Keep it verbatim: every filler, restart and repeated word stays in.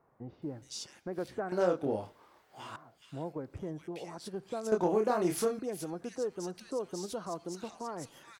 现那个善恶果，哇！魔鬼骗说，哇，这个善恶果会让你分辨什么是对，什么是错，什么是好，什么是坏。